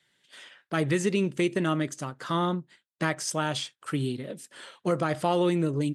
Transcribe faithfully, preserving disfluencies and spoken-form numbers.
by visiting faithonomics dot com backslash creative, or by following the link